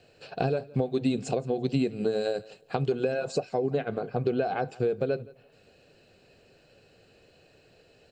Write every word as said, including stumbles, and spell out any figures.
اهلك موجودين، صحابك موجودين، آه، الحمد لله في صحه ونعمه، الحمد لله قاعد في بلد